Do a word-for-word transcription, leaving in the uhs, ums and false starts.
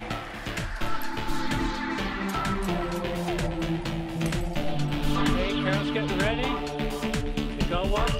Okay, Carol's getting ready to go up.